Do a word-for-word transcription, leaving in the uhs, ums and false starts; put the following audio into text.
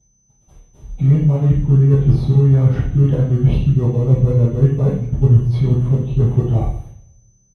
Genmanipuliertes Soja spielt eine wichtige Rolle bei der weltweiten Produktion von Tierfutter.